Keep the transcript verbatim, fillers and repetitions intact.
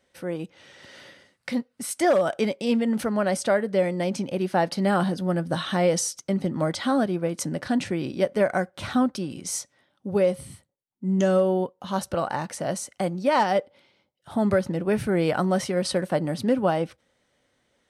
free. Con- still, in, even from when I started there in nineteen eighty-five to now, has one of the highest infant mortality rates in the country. Yet there are counties with no hospital access. And yet home birth midwifery, unless you're a certified nurse midwife,